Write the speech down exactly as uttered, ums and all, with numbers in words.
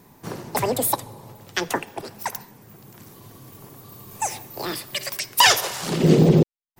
is for you to sit and talk with me. Yes.